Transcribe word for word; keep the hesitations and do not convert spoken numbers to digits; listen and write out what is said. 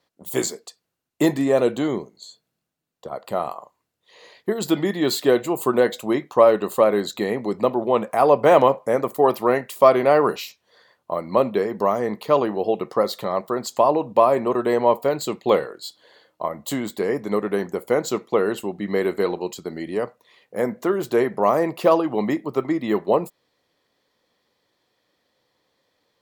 Visit Indiana Dunes dot com. Here's the media schedule for next week prior to Friday's game with number one Alabama and the fourth-ranked Fighting Irish. On Monday, Brian Kelly will hold a press conference followed by Notre Dame offensive players. On Tuesday, the Notre Dame defensive players will be made available to the media. And Thursday, Brian Kelly will meet with the media one